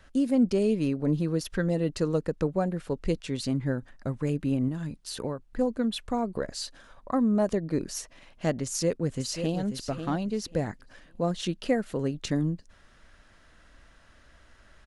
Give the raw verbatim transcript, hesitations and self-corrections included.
Even Davy, when he was permitted to look at the wonderful pictures in her Arabian Nights or Pilgrim's Progress or Mother Goose, had to sit with his sit hands with his behind hands. his back while she carefully turned